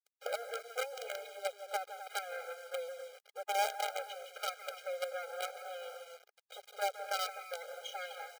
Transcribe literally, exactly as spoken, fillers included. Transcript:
Concentrated on one theme, to spread the gospel in China.